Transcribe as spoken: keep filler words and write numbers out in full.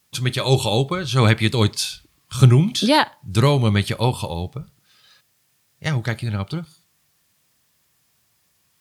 met je ogen open, zo heb je het ooit genoemd. Ja. Dromen met je ogen open. Ja, hoe kijk je er nou op terug?